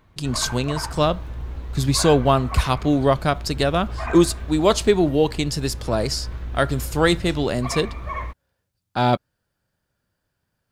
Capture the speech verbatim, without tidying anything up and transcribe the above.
swingers club because we saw one couple rock up together. It was we watched people walk into this place. I reckon three people entered. Uh,